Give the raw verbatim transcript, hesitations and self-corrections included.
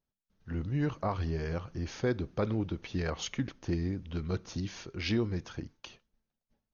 Le mur arrière est fait de panneaux de pierre sculptés de motifs géométriques.